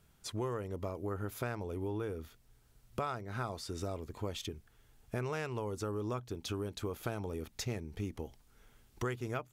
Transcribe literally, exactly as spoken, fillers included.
It's worrying about where her family will live. Buying a house is out of the question, and landlords are reluctant to rent to a family of ten people. Breaking up